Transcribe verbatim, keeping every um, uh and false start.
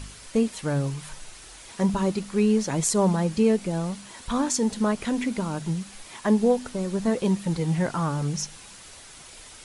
They throve, and by degrees I saw my dear girl pass into my country garden and walk there with her infant in her arms.